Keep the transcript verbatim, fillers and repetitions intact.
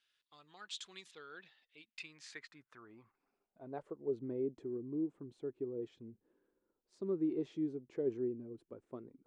On March twenty-third, eighteen sixty-three, an effort was made to remove from circulation some of the issues of Treasury notes by funding them.